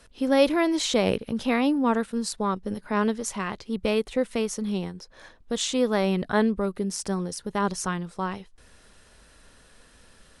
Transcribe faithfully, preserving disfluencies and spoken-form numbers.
He laid her in the shade, and carrying water from the swamp in the crown of his hat, he bathed her face and hands, but she lay in unbroken stillness without a sign of life.